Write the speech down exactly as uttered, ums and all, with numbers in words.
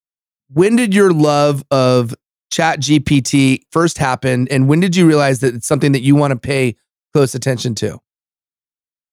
when did your love of ChatGPT first happen? And when did you realize that it's something that you want to pay close attention to?